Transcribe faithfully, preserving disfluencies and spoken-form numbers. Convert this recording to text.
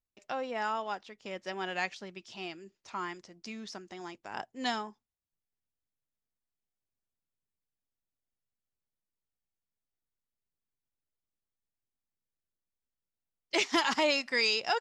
Oh yeah, I'll watch your kids. And when it actually became time to do something like that, no. I agree.